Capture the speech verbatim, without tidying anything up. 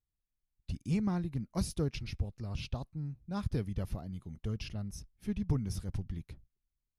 Die ehemaligen ostdeutschen Sportler starten nach der Wiedervereinigung Deutschlands für die Bundesrepublik.